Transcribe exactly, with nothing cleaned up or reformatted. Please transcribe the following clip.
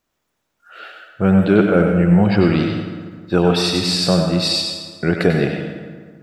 vingt-deux avenue Montjoly, zéro six, cent dix Le Cannet